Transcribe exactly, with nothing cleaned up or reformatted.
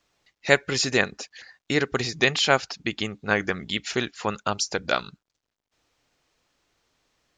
Herr Präsident, Ihre Präsidentschaft beginnt nach dem Gipfel von Amsterdam.